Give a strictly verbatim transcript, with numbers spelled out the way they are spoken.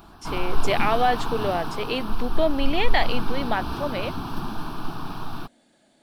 যে আওয়াজগুলো আছে, এই দুটো মিলিয়ে না এই দুই মাধ্যমে